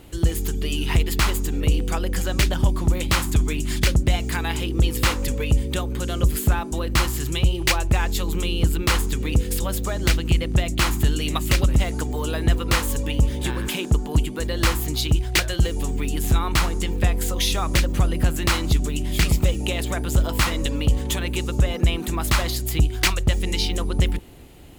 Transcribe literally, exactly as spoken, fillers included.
List of thee, haters pissed at me, probably cause I made the whole career history. Look back, kinda hate means victory. Don't put on the facade, boy, this is me. Why God chose me is a mystery. So I spread love and get it back instantly. My flow impeccable, I never miss a beat. You incapable, you better listen, G. My delivery is on point, in fact so sharp it'll probably cause an injury. These fake ass rappers are offending me, trying to give a bad name to my specialty. I'm a definition of what they pretend.